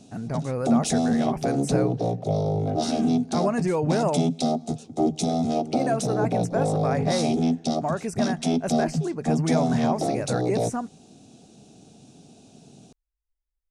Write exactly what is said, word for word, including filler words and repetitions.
and don't go to the doctor very often, so I want to do a will, you know, so that I can specify, hey, Mark is going to, especially because we own the house together, if some